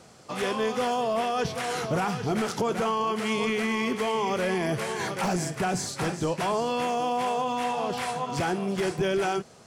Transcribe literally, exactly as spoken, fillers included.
یه نگاش رحم خدا میباره از دست دعاش، زنگ دلم